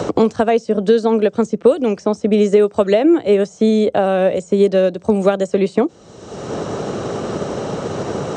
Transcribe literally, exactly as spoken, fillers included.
On travaille sur deux angles principaux, donc sensibiliser aux problèmes et aussi euh, essayer de, de promouvoir des solutions.